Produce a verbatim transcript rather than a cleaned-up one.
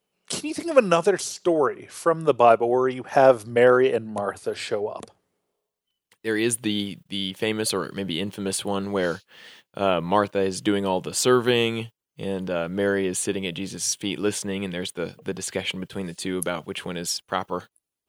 Can you think of another story from the Bible where you have Mary and Martha show up? There is the the famous or maybe infamous one where uh, Martha is doing all the serving and uh, Mary is sitting at Jesus' feet listening, and there's the, the discussion between the two about which one is proper.